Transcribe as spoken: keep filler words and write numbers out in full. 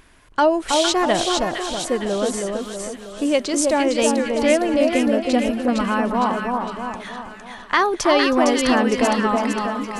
Oh, oh shut oh, up, shut up, said Lewis. Lewis. He had just started a thrilling new game of jumping from a high wall. I'll tell you when it's time to go home.